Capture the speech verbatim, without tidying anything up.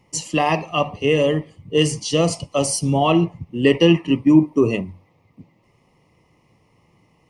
This flag up here is just a small little tribute to him.